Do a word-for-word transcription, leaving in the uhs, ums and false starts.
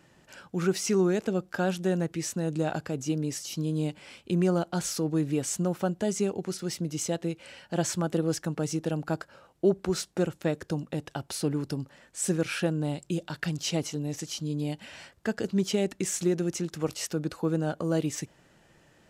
Уже в силу этого каждое написанное для Академии сочинение имело особый вес, но фантазия опус восьмидесятый рассматривалась композитором как opus perfectum et absolutum, совершенное и окончательное сочинение, как отмечает исследователь творчества Бетховена Лариса